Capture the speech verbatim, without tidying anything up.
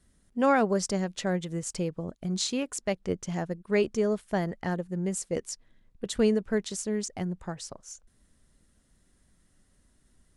Nora was to have charge of this table, and she expected to have a great deal of fun out of the misfits between the purchasers and the parcels.